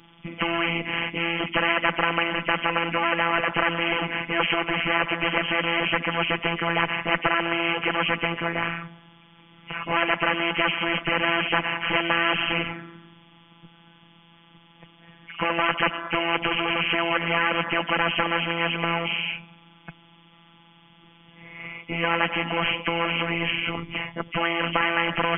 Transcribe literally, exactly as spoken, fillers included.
Estrada pra mãe, não tá falando, olha, olha pra mim. Eu sou objeto de referência que você tem que olhar. É pra mim que você tem que olhar. Olha pra mim que a sua esperança renasce. Coloca todos no seu olhar, o teu coração nas minhas mãos. E olha que gostoso isso. Põe, vai lá em